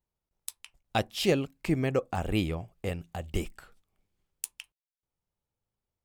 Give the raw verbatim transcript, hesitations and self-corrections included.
Achiel kimedo ariyo en adek.